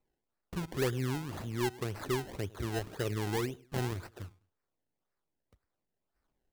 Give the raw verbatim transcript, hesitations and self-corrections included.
Toute la nuit, j'y ai pensé sans pouvoir fermer l'œil un instant.